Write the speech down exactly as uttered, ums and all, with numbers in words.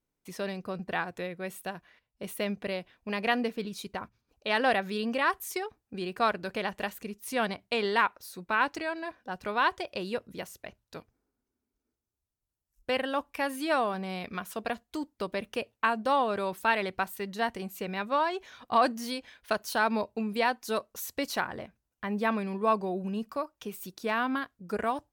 ti sono incontrato e questa è sempre una grande felicità. E allora vi ringrazio, vi ricordo che la trascrizione è là su Patreon, la trovate e io vi aspetto. Per l'occasione, ma soprattutto perché adoro fare le passeggiate insieme a voi, oggi facciamo un viaggio speciale. Andiamo in un luogo unico che si chiama Grotta